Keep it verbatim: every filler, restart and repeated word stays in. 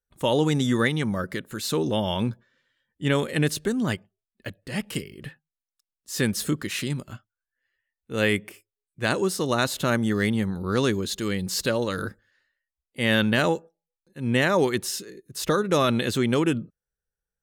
following the uranium market for so long, you know, and it's been like a decade since Fukushima. Like, that was the last time uranium really was doing stellar. And now, now it's it started on, as we noted